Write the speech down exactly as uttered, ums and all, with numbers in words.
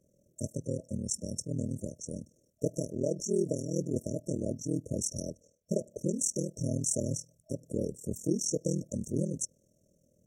ethical and responsible manufacturing. Get that luxury vibe without the luxury price tag. Hit up quince dot com slash upgrade for free shipping and three hundred